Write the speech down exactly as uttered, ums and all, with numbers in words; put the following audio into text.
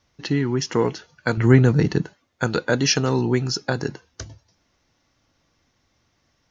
Facility restored and renovated and additional wings added.